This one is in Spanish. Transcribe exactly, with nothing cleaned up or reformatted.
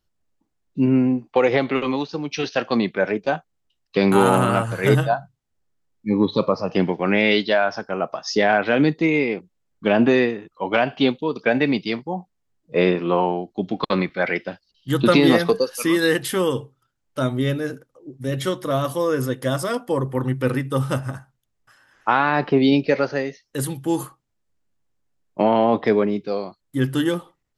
Mm, por ejemplo, me gusta mucho estar con mi perrita. Tengo una Ah, perrita. Me gusta pasar tiempo con ella, sacarla a pasear. Realmente grande o gran tiempo, grande mi tiempo, eh, lo ocupo con mi perrita. yo ¿Tú tienes también, mascotas, sí, de perros? hecho, también, eh, de hecho, trabajo desde casa por, por mi perrito. Ah, qué bien, ¿qué raza es? Es un pug. Oh, qué bonito. ¿Y el tuyo?